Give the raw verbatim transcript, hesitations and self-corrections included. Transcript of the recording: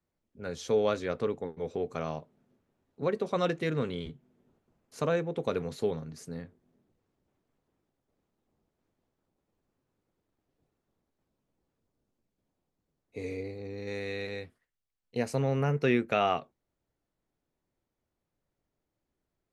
な小アジア、トルコの方から割と離れているのに、サラエボとかでもそうなんですね。へえ。いや、その、なんというか、